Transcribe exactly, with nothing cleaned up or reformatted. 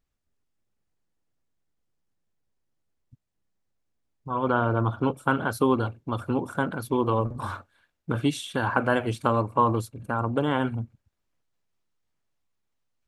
هو ده ده مخنوق خنقة سودا، مخنوق خنقة سودا والله. مفيش حد عارف يشتغل خالص وبتاع، ربنا يعينهم.